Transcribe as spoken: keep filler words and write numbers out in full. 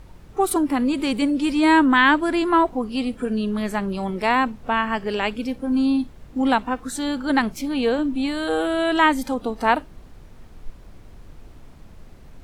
फसंथाननि दैदेनगिरिया माबोरै मावख'गिरिफोरनि मोजांनि अनगा बाहागो लागिरिफोरनि मुलाम्फाखौसो गोनांथि होयो, बियो लाजिथावथावथार।